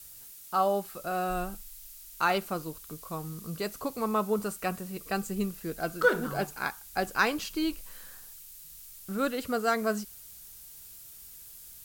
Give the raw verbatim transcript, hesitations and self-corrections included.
auf äh, Eifersucht gekommen. Und jetzt gucken wir mal, wo uns das Ganze, Ganze hinführt. Also genau. gut, als, als Einstieg würde ich mal sagen, was ich